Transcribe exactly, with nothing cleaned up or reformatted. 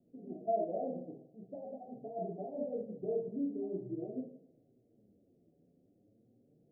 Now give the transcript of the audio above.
É lógico, está avançado mais de dois milhões de anos